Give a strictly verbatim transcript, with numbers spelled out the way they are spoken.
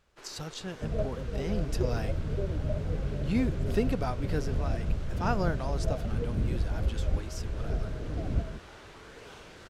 such an important thing to like you think about, because if like if I learned all this stuff and I don't use it, I've just wasted what I learned.